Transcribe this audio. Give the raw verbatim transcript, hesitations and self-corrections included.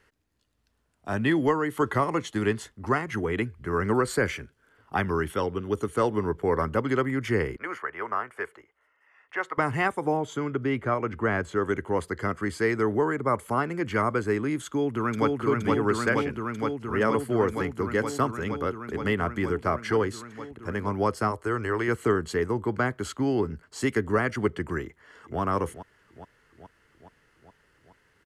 A new worry for college students graduating during a recession. I'm Murray Feldman with the Feldman Report on W W J News Radio nine fifty. Just about half of all soon-to-be college grads surveyed across the country say they're worried about finding a job as they leave school during what could be a recession. Three out of four think they'll get something, but it may not be their top choice. Depending on what's out there, nearly a third say they'll go back to school and seek a graduate degree. One out of